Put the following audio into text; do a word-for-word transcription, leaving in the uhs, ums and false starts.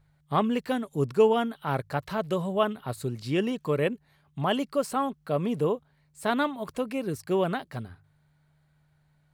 ᱟᱢ ᱞᱮᱠᱟᱱ ᱩᱫᱽᱜᱟᱹᱣᱟᱱ ᱟᱨ ᱠᱟᱛᱷᱟ ᱫᱚᱦᱚᱣᱟᱱ ᱟᱹᱥᱩᱞ ᱡᱤᱭᱟᱹᱞᱤ ᱠᱚᱨᱮᱱ ᱢᱟᱹᱞᱤᱠ ᱠᱚ ᱥᱟᱶ ᱠᱟᱹᱢᱤ ᱫᱚ ᱥᱟᱱᱟᱢ ᱚᱠᱛᱚ ᱜᱮ ᱨᱟᱹᱥᱠᱟᱹᱣᱟᱱᱟᱜ ᱠᱟᱱᱟ ᱾